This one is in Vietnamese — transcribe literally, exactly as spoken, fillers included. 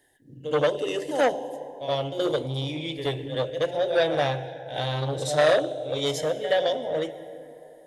Đồ bóng chủ yếu thích thôi. Còn tôi vẫn duy trì được cái thói quen là à, ngủ sớm, ngủ dậy sớm đi đá bóng đi.